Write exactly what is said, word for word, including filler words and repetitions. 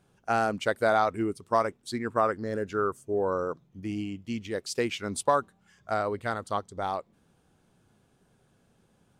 Um, check that out. Who is a product senior product manager for the D G X Station and Spark. Uh, we kind of talked about